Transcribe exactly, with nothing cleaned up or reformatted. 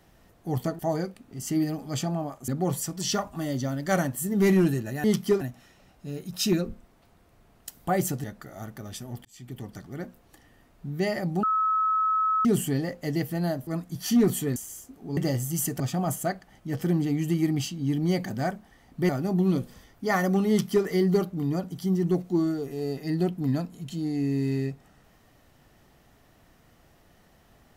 ortak faaliyet seviyelerine ulaşamaması, borsa satış yapmayacağını garantisini veriyor dediler. Yani ilk yıl, yani iki yıl pay satacak arkadaşlar şirket ortakları ve bu yıl süreli hedeflenen iki yıl süreli hedefsiz hisse ulaşamazsak yatırımcıya yüzde yirmiye kadar bedava bulunur. Yani bunu ilk yıl elli dört milyon, ikinci elli dört milyon, iki